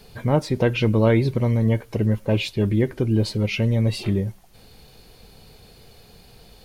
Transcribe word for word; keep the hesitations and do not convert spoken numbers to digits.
Наций также была избрана некоторыми в качестве объекта для совершения насилия.